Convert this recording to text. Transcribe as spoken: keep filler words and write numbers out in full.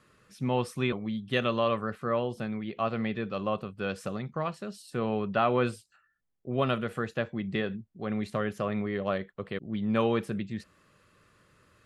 It's mostly we get a lot of referrals and we automated a lot of the selling process. So that was one of the first steps we did when we started selling. We were like, okay, we know it's a B two C